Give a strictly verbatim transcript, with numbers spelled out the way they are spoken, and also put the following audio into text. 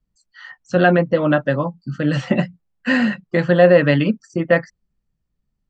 Solamente una pegó, que fue la de, que fue la de Belip. Sí, te ac-